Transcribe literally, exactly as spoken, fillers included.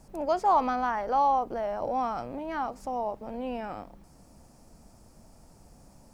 หนูก็สอบมาหลายรอบแล้วอ่ะไม่อยากสอบแล้วเนี่ย